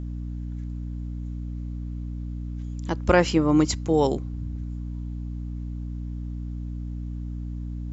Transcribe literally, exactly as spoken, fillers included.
отправь его мыть пол